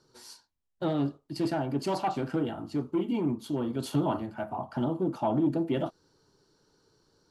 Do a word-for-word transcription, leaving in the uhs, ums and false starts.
嗯，就像一个交叉学科一样，就不一定做一个纯软件开发，可能会考虑跟别的